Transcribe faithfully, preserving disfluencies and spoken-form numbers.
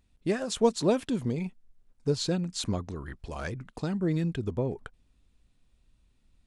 "Yes, what's left of me," the scented smuggler replied, clambering into the boat.